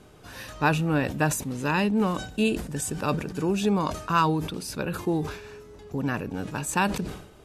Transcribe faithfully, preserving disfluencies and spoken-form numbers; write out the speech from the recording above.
Važno je da smo zajedno i da se dobro družimo, a u tu svrhu u naredna dva sata